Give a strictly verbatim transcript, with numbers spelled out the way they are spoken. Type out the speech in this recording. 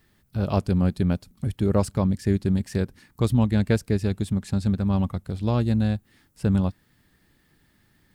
atomiytimet yhtyy raskaammiksi ytimiksi. Et kosmologian keskeisiä kysymyksiä on se, miten maailmankaikkeus laajenee, se millä